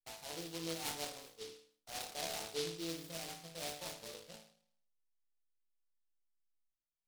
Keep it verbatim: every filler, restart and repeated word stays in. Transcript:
শাড়িগুলো আমরা